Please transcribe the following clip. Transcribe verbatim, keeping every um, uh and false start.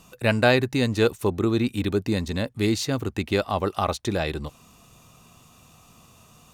രണ്ടായിരത്തിയഞ്ച് ഫെബ്രുവരി ഇരുപത്തിയഞ്ചിന് വേശ്യാവൃത്തിക്ക് അവൾ അറസ്റ്റിലായിരുന്നു.